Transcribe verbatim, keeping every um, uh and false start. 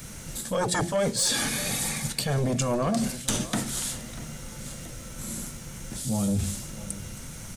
My two points can be drawn on. One.